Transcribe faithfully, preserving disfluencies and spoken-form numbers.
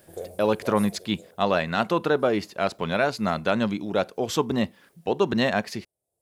elektronicky, ale aj na to treba ísť aspoň raz na daňový úrad osobne. Podobne, ak si